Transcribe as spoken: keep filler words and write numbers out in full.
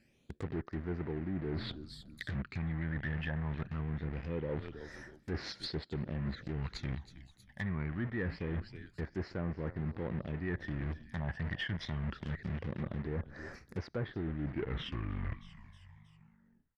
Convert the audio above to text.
publicly visible leaders, and can you really be a general that no one's ever heard of? This system ends war too. Anyway, read the essay if this sounds like an important idea to you, and I think it should sound like an important idea. Especially read the essay.